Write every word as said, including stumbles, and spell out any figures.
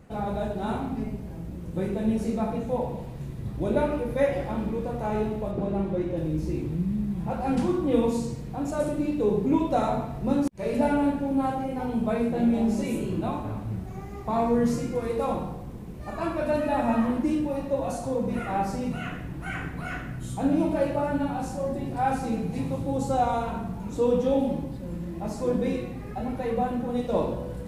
Agad ng vitamin C. Bakit po? Walang effect ang glutathione pag walang vitamin C. At ang good news, ang sabi dito, gluta, kailangan po natin ng vitamin C, no? Power C po ito. At ang kagandahan, hindi po ito ascorbic acid. Ano yung kaibahan ng ascorbic acid dito po sa sodium ascorbate? Anong kaibahan po nito?